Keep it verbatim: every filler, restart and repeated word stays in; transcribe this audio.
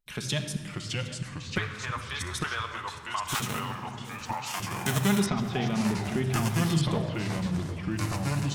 Christiansen. Christiansen. Vi begyndte samtalerne med The Street Council sidste år.